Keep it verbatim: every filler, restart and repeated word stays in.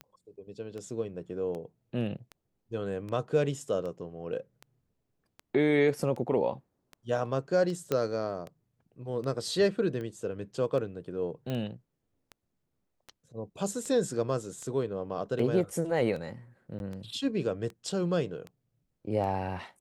めちゃめちゃすごいんだけど、うん。でもね、マクアリスターだと思う、俺。えー、その心はいや、マクアリスターが、もうなんか試合フルで見てたらめっちゃわかるんだけど、うん。そのパスセンスがまずすごいのはまあ当たりえ前なんだけど、げつないよね。うん。守備がめっちゃうまいのよ。いやー。